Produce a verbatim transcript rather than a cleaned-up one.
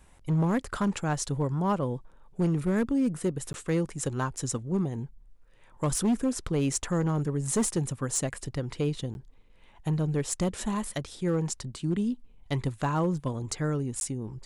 In marked contrast to her model, who invariably exhibits the frailties and lapses of women, Roswitha's plays turn on the resistance of her sex to temptation, and on their steadfast adherence to duty and to vows voluntarily assumed.